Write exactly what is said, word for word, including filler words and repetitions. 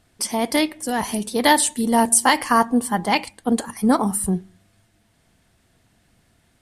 tätigt, so erhält jeder Spieler zwei Karten verdeckt und eine offen.